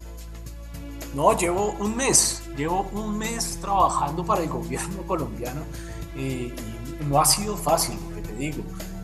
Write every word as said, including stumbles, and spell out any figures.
No, llevo un mes, llevo un mes trabajando para el gobierno colombiano eh, y no ha sido fácil, lo que te digo.